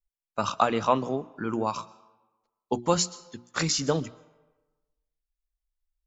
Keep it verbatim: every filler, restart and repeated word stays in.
par Alejandro Leloir au poste de président du